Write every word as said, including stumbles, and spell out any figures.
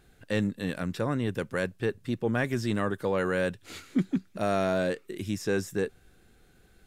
And, and I'm telling you, the Brad Pitt People magazine article I read, uh, he says that